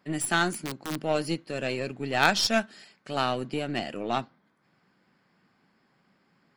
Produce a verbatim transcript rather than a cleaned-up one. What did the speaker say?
renesansnog kompozitora i orguljaša Klaudija Merula.